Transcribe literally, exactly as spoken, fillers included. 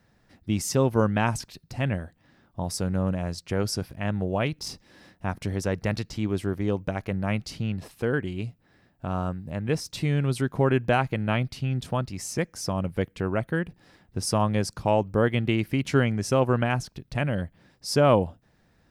The Silver Masked Tenor, also known as Joseph M. White, after his identity was revealed back in nineteen thirty. Um, and this tune was recorded back in nineteen twenty-six on a Victor record. The song is called Burgundy, featuring the Silver Masked Tenor. So,